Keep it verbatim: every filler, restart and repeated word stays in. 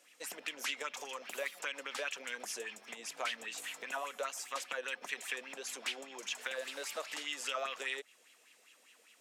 Ist mit dem Siegerthron, Black, deine Bewertungen sind mies peinlich. Genau das, was bei Leuten fehlt, findest du gut. Wenn es nach dieser Regel